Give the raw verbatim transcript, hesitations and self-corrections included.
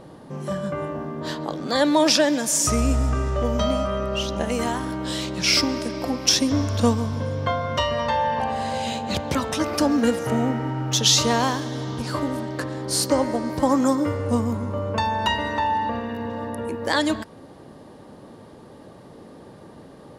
Al ne može na silu ništa, ja još uvek učim to. Jer prokleto me vučeš, ja bih uvek s tobom ponovo. I danju